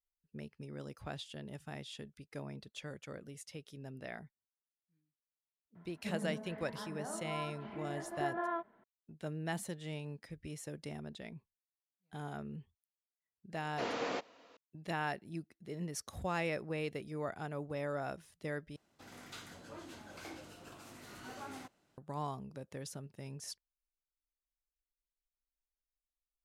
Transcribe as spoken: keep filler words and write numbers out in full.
make me really question if I should be going to church or at least taking them there. Because I think what he was saying was that the messaging could be so damaging. Um, that that you, in this quiet way that you are unaware of, there be wrong, that there's something